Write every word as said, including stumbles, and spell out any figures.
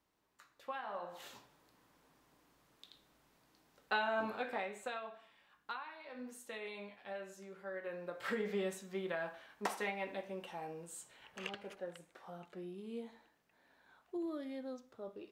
twelve. Um, okay, so I am staying, as you heard in the previous Vita, I'm staying at Nick and Ken's. And look at this puppy. Ooh, look at this puppy.